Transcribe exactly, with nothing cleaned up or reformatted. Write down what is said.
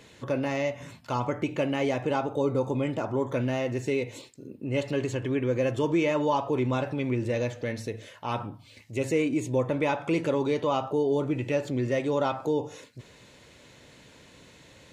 करना है, कहाँ पर टिक करना है, या फिर आपको कोई डॉक्यूमेंट अपलोड करना है जैसे नेशनलिटी सर्टिफिकेट वगैरह जो भी है वो आपको रिमार्क में मिल जाएगा स्टूडेंट्स से। आप जैसे इस बॉटम पे आप क्लिक करोगे तो आपको और भी डिटेल्स मिल जाएगी और आपको